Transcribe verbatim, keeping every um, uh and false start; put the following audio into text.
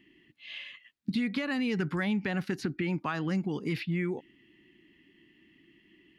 Do you get any of the brain benefits of being bilingual if you